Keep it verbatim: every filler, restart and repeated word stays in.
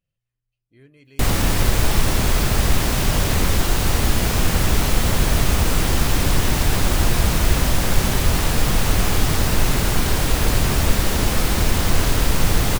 Unilever.